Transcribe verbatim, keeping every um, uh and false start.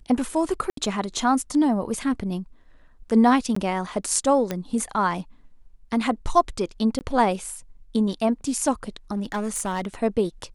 and before the creature had a chance to know what was happening, the nightingale had stolen his eye and had popped it into place in the empty socket on the other side of her beak.